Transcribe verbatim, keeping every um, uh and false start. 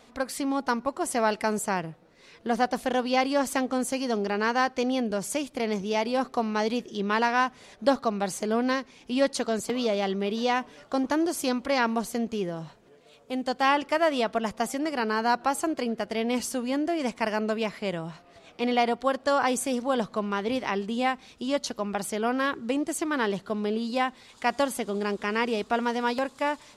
próximo tampoco se va a alcanzar. Los datos ferroviarios se han conseguido en Granada teniendo seis trenes diarios con Madrid y Málaga, dos con Barcelona y ocho con Sevilla y Almería, contando siempre ambos sentidos. En total, cada día por la estación de Granada pasan treinta trenes subiendo y descargando viajeros. En el aeropuerto hay seis vuelos con Madrid al día y ocho con Barcelona, veinte semanales con Melilla, catorce con Gran Canaria y Palma de Mallorca,